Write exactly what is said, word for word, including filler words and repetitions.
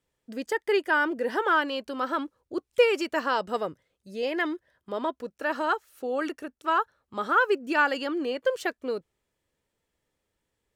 द्विचक्रिकां गृहम् आनेतुम् अहम् उत्तेजितः अभवम्, येनं मम पुत्रः ऴोल्ड् कृत्वा महाविद्यालयं नेतुं शक्नोति।